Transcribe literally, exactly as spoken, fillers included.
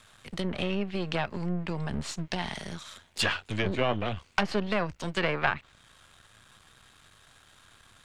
Den eviga ungdomens bär. Ja, det vet ju alla. Alltså låter inte det vackert?